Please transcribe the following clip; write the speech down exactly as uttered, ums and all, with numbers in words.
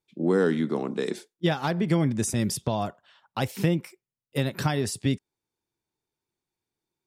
Where are you going, Dave? Yeah, I'd be going to the same spot. I think, and it kind of speaks